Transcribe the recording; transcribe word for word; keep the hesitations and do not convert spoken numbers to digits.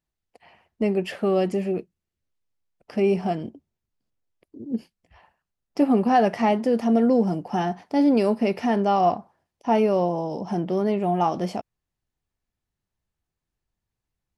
那个车就是可以很就很快的开，就是他们路很宽，但是你又可以看到它有很多那种老的小。